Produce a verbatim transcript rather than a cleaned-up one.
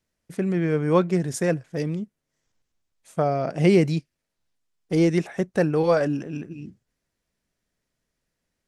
فيلم بيبقى بيوجه رسالة، فاهمني؟ فهي دي، هي دي الحتة اللي هو ال... ال... ال-